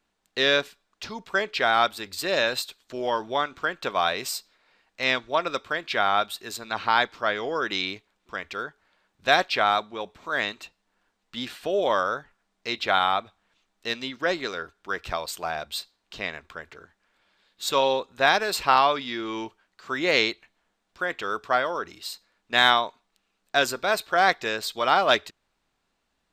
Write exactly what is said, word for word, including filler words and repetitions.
if two print jobs exist for one print device, and one of the print jobs is in the high priority printer, that job will print before a job in the regular Brickhouse Labs Canon printer. So that is how you create printer priorities. Now, as a best practice, what I like to